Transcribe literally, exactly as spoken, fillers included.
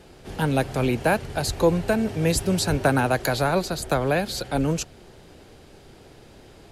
En l'actualitat es compten més d'un centenar de casals establerts en uns